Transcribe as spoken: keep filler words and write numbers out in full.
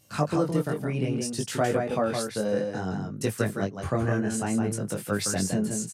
couple of different readings to try to parse the um, different like pronoun assignments of the first sentence.